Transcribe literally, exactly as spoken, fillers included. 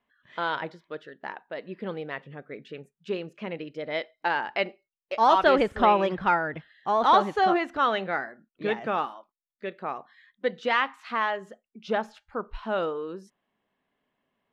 Uh, I just butchered that, but you can only imagine how great James James Kennedy did it. Uh, and also his calling card. Also, also his, call- his calling card. Good yes. call. Good call. But Jax has just proposed